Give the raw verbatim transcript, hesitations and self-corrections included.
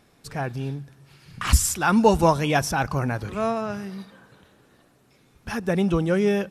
کردین اصلا با واقعیت سرکار نداریم. بعد در این دنیای